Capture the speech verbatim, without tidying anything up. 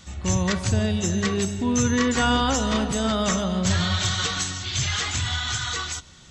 Kaushalpur Raja